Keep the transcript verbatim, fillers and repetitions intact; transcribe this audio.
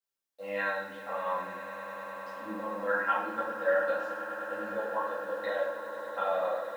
and um, you want to learn how to become a therapist, and you don't want to look at uh,